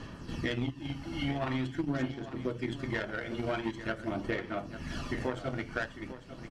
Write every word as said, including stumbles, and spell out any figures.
And you, you, you want to use two wrenches to put these together, and you want to use Teflon tape. Now, before somebody corrects you,